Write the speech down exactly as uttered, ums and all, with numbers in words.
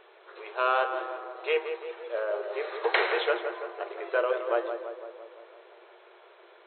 We had game, uh, game position, as you can tell, imagine.